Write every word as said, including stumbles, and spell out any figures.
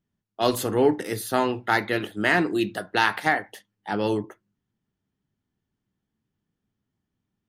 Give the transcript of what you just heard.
Also wrote a song titled "Man with the Black Hat" about